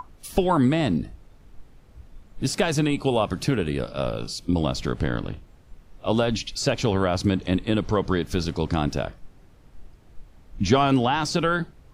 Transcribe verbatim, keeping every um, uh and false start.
for men. This guy's an equal opportunity uh, molester, apparently. Alleged sexual harassment and inappropriate physical contact. John Lasseter